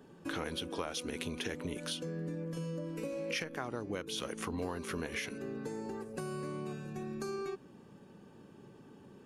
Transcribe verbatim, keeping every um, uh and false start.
kinds of glass-making techniques. Check out our website for more information.